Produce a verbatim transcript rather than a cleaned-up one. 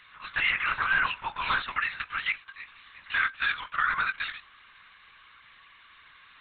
gustaría que nos hablara un poco más sobre este proyecto. Debe tener un programa de televisión.